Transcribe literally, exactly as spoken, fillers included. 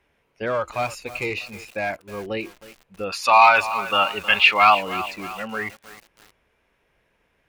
there are classifications that relate the size of the eventuality to memory